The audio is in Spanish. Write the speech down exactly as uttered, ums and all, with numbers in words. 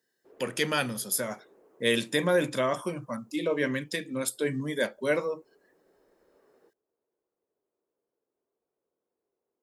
¿Por qué manos? O sea, el tema del trabajo infantil, obviamente, no estoy muy de acuerdo.